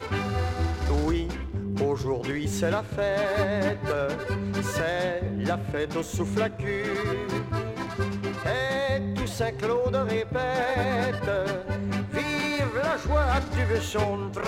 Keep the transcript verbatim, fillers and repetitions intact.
Oui, aujourd'hui c'est la fête, c'est la fête au souffle à cul. Et Toussaint Claude répète, vive la joie, tu veux son